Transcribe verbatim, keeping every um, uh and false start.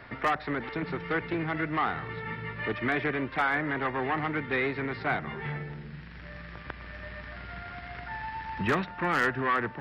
Approximate distance of thirteen hundred miles, which measured in time meant over one hundred days in the saddle. Just prior to our departure,